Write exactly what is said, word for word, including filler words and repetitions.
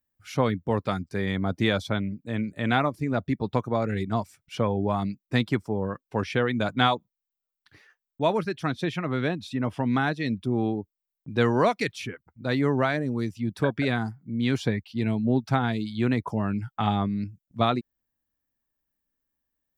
So important, uh, Matthias, and, and and I don't think that people talk about it enough. So um, thank you for for sharing that. Now, what was the transition of events, you know, from Magin to the rocket ship that you're riding with Utopia Music, you know, multi-unicorn um, Valley?